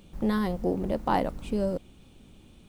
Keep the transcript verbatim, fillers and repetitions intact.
หน้าอย่างกูไม่ได้ไปหรอกเชื่อ